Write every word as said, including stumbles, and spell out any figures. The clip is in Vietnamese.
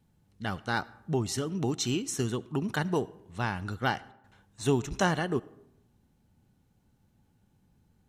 Đào tạo, bồi dưỡng, bố trí, sử dụng đúng cán bộ và ngược lại. Dù chúng ta đã đổi